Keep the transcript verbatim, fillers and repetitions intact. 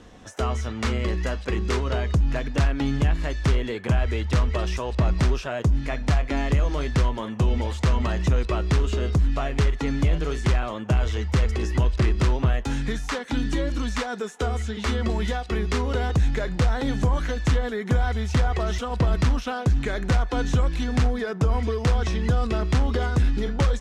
Остался мне этот придурок. Когда меня хотели грабить, он пошел покушать. Когда горел мой дом, он думал, что мочой потушит. Поверьте мне, друзья, он даже текст не смог придумать. Из всех людей, друзья, достался ему я придурок. Когда его хотели грабить, я пошел покушать. Когда поджег ему я дом, был очень он напуган. Не бойся.